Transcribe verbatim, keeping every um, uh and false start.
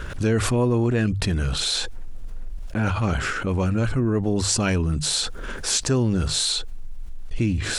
there followed emptiness, a hush of unutterable silence, stillness, peace.